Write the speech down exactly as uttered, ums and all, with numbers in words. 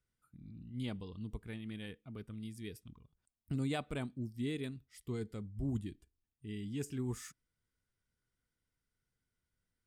не было. Ну, по крайней мере, об этом неизвестно было. Но я прям уверен, что это будет. И если уж